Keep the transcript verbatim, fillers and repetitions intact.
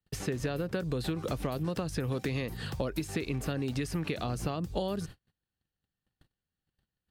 इससे ज़्यादातर बुजुर्ग अफराद मुतासिर होते हैं और इससे इंसानी जिस्म के आसाब और